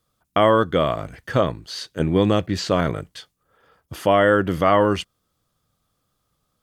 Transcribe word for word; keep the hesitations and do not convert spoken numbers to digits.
Our God comes and will not be silent. A fire devours